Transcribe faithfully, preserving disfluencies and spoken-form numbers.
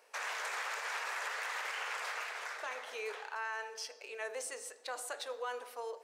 Thank you. And, you know, this is just such a wonderful